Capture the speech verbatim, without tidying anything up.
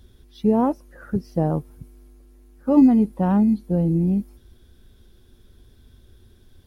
She asked herself, how many times do I need